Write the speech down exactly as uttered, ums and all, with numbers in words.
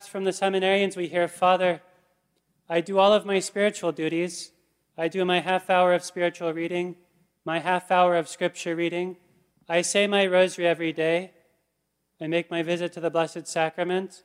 From the seminarians we hear, Father, I do all of my spiritual duties. I do my half hour of spiritual reading, my half hour of scripture reading. I say my rosary every day. I make my visit to the Blessed Sacrament.